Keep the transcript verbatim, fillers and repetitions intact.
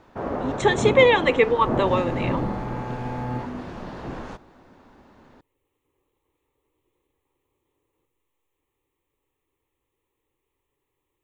이천십일 년에 개봉했다고 하네요.